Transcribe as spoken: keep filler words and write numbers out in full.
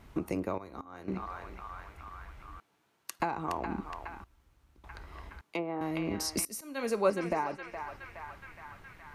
something going on at home. And sometimes it wasn't bad.